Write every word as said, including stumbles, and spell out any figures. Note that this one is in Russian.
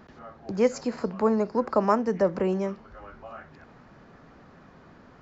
детский футбольный клуб команды добрыня